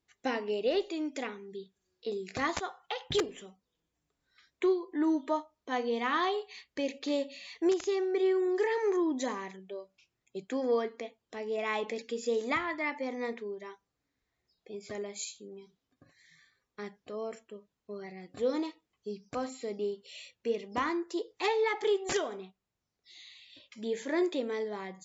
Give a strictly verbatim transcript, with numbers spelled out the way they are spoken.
Pagherete entrambi e il caso è chiuso. Tu, lupo, pagherai perché mi sembri un gran bugiardo e tu, volpe, pagherai perché sei ladra per natura. Pensò la scimmia. A torto o a ragione, il posto dei birbanti è la prigione. Di fronte ai malvagi